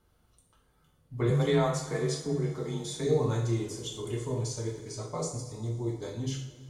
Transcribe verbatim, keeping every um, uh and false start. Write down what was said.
Боливарианская республика Венесуэла надеется, что в реформе Совета Безопасности не будет дальнейших